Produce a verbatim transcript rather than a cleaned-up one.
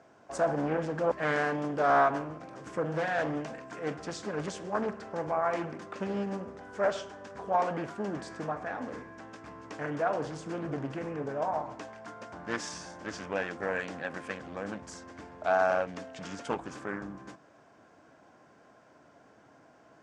seven years ago, and um, from then, it just, you know, just wanted to provide clean, fresh, quality foods to my family. And that was just really the beginning of it all. This, this is where you're growing everything at the moment. Um, could you just talk us through